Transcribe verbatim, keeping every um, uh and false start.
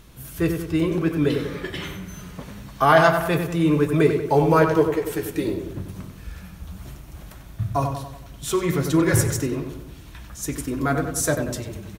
fifteen with me. I have fifteen with me on my book at fifteen. I'll sort you first. Do you want to go sixteen? sixteen. Madam, seventeen.